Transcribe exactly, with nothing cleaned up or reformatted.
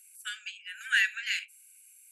Família, não é, mulher?